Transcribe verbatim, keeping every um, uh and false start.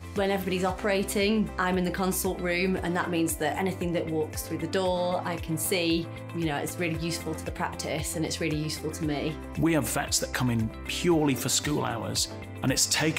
When everybody's operating, I'm in the consult room, and that means that anything that walks through the door, I can see. You know, it's really useful to the practice and it's really useful to me. We have vets that come in purely for school hours, and it's taken